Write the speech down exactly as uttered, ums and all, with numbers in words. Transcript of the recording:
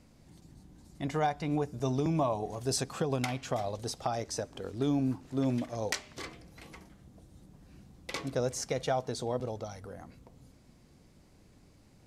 interacting with the LUMO of this acrylonitrile, of this pi acceptor, LUM, LUMO. Okay, let's sketch out this orbital diagram.